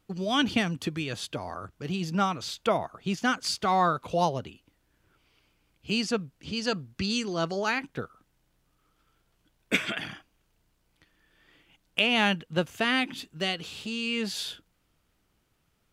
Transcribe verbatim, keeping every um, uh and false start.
want him to be a star, but he's not a star. He's not star quality. He's a he's a B-level actor. And the fact that he's